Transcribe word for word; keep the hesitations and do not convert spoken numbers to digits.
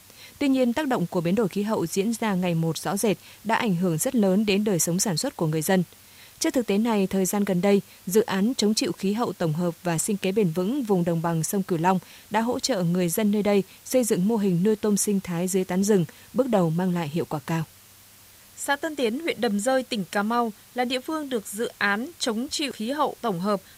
Tuy nhiên, tác động của biến đổi khí hậu diễn ra ngày một rõ rệt đã ảnh hưởng rất lớn đến đời sống sản xuất của người dân. Trước thực tế này, thời gian gần đây, dự án chống chịu khí hậu tổng hợp và sinh kế bền vững vùng đồng bằng sông Cửu Long đã hỗ trợ người dân nơi đây xây dựng mô hình nuôi tôm sinh thái dưới tán rừng, bước đầu mang lại hiệu quả cao. Xã Tân Tiến, huyện Đầm Rơi, tỉnh Cà Mau là địa phương được dự án chống chịu khí hậu tổng hợp